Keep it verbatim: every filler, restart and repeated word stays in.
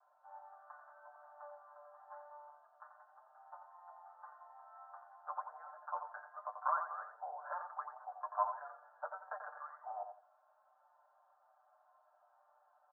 The wing unit consists of a primary or hand wing for propulsion and a secondary or